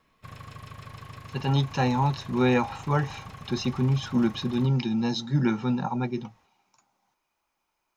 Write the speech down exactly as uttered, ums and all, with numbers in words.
Satanic Tyrant, Beowulf est aussi connu sous le pseudonyme de Nazgûl von Armageddon.